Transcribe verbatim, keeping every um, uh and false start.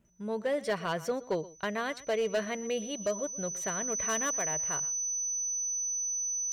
मुगल जहाज़ों को अनाज परिवहन में ही बहुत नुकसान उठाना पड़ा था।